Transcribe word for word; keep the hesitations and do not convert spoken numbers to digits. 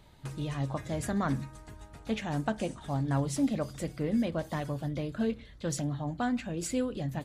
以下係國際新聞。一場北極寒流星期六席捲美國大部分地區，造成航班取消，引發